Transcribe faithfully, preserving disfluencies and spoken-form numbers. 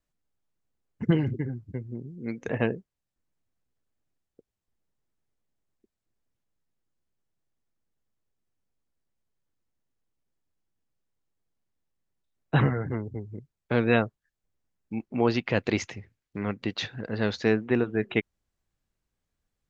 O sea, m- música triste, mejor dicho. O sea, ustedes de los de que